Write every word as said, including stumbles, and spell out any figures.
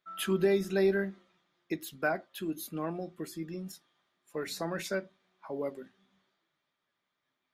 Two days later, it was back to its normal proceedings for Somerset, however.